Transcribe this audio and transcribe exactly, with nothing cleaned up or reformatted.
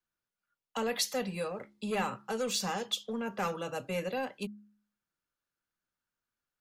A l'exterior hi ha adossats una taula de pedra i